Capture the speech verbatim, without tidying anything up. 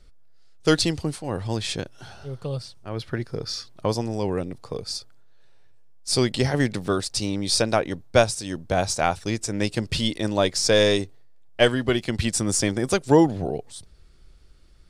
thirteen point four. Holy shit. You were close. I was pretty close. I was on the lower end of close. So like, you have your diverse team. You send out your best of your best athletes, and they compete in, like, say, everybody competes in the same thing. It's like Road Rules.